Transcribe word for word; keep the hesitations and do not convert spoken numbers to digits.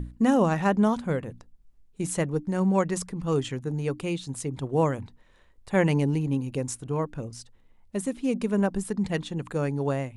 No, I had not heard it, he said with no more discomposure than the occasion seemed to warrant, turning and leaning against the doorpost, as if he had given up his intention of going away.